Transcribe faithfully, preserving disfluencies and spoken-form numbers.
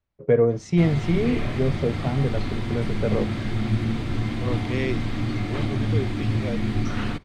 Pero en sí en sí, yo soy fan de las películas de terror. Ok, un poquito difícil ahí.